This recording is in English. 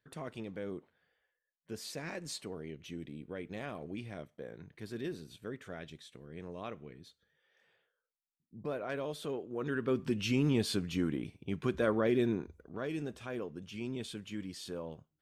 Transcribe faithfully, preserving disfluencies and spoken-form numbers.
We're talking about the sad story of Judy right now. We have been, because it is, it's a very tragic story in a lot of ways. But I'd also wondered about the genius of Judy. You put that right in, right in the title, The Genius of Judy Sill.